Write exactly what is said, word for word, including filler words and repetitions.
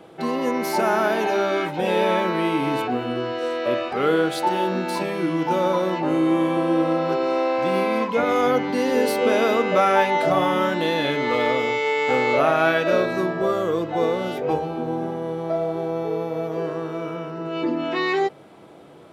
Inside of Mary's womb, it burst into the room. The dark dispelled by incarnate love, the light of the world was born.